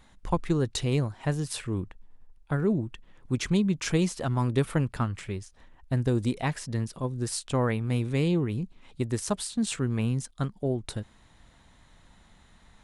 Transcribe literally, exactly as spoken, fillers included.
popular tale has its root, a root which may be traced among different countries, and though the accidents of the story may vary, yet the substance remains unaltered.